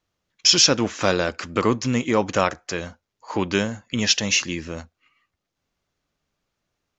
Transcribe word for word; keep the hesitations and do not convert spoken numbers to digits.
"Przyszedł Felek, brudny i obdarty, chudy i nieszczęśliwy."